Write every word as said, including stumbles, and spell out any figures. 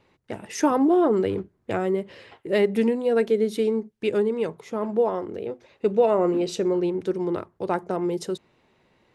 Ya, şu an bu andayım. Yani, eee, dünün ya da geleceğin bir önemi yok. Şu an bu andayım ve bu anı yaşamalıyım durumuna odaklanmaya çalış